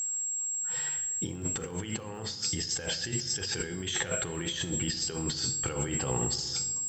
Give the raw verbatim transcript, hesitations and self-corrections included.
In Providence ist der Sitz des römisch-katholischen Bistums Providence.